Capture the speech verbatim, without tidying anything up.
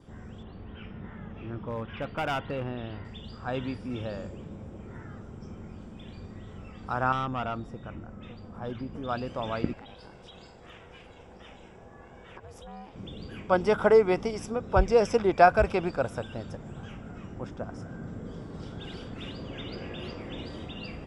जिनको चक्कर आते हैं, हाई बीपी है, आराम आराम से करना। हाई बीपी वाले तो अवॉइड ही करना। पंजे खड़े हुए थे, इसमें पंजे ऐसे लिटा करके भी कर सकते हैं चक्कर, उष्टासन।